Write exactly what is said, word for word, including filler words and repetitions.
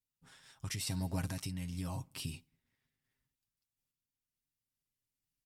o ci siamo guardati negli occhi.